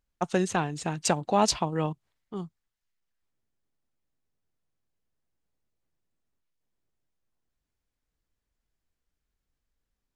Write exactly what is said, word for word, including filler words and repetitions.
要分享一下角瓜炒肉。嗯